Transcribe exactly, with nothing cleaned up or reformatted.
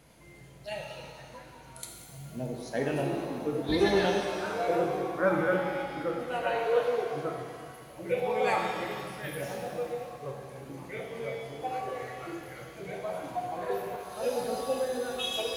నాకు సైడ్ అన్నాను కొంచెం దూరం ఉన్నాను